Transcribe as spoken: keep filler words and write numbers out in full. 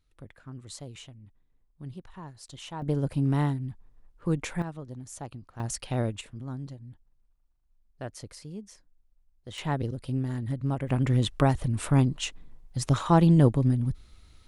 whispered conversation when he passed a shabby-looking man who had travelled in a second-class carriage from London. "That succeeds?" the shabby-looking man had muttered under his breath in French, as the haughty nobleman with